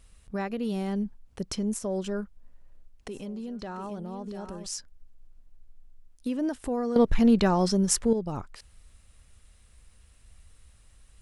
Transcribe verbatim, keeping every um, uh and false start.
Raggedy Ann, the Tin Soldier, the Soldier, Indian Doll, the Indian and all the doll. others. Even the four little penny dolls in the spool box.